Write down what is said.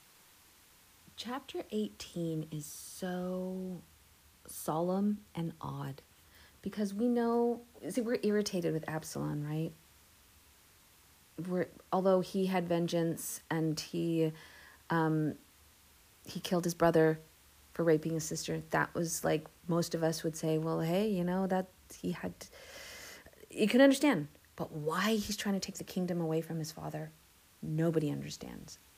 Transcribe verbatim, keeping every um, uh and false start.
Chapter eighteen is so solemn and odd because we know, see, we're irritated with Absalom, right? We're, although he had vengeance and he um, he killed his brother for raping his sister, that was like, most of us would say, well, hey, you know, that he had, to, you can understand. But why he's trying to take the kingdom away from his father, nobody understands.